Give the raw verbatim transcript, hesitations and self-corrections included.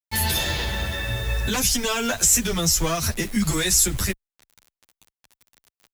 La finale, c'est demain soir et Hugo S se prépare.